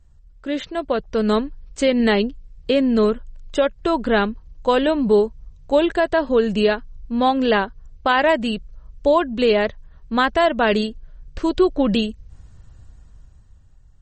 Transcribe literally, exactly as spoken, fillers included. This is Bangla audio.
Krishnapatnam, Chennai, Ennore, Chittagong, Colombo, Kolkata Haldia, Mongla, Paradip, port Blair, Matarbari, Thoothukudi.